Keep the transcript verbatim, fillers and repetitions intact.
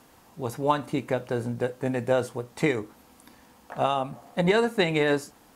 with one teacup doesn't than it does with two. Um, and the other thing is,